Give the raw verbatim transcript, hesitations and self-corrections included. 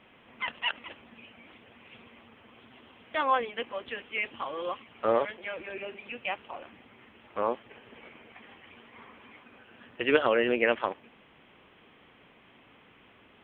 这样的话，你的狗就有机会跑了咯。嗯。有有有理由给它跑了。哦。有机会跑了，就会给它跑。